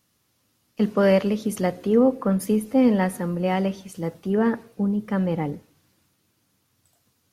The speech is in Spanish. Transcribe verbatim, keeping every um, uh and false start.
El poder legislativo consiste en la Asamblea Legislativa Unicameral.